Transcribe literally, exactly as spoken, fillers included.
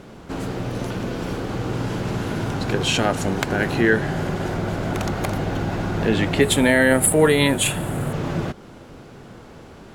Let's get a shot from the back here. There's your kitchen area, forty inch